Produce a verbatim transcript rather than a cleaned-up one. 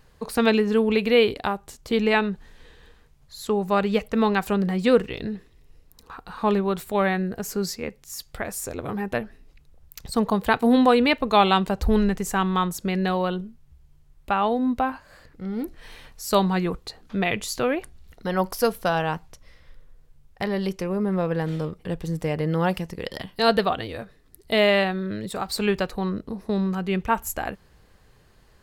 Också en väldigt rolig grej att tydligen så var det jättemånga från den här juryn, Hollywood Foreign Associates Press eller vad de heter, som kom fram. För hon var ju med på galan för att hon är tillsammans med Noel Baumbach mm. som har gjort Marriage Story. Men också för att, eller Little Women var väl ändå representerad i några kategorier. Ja, det var den ju. Ehm, så absolut att hon, hon hade ju en plats där.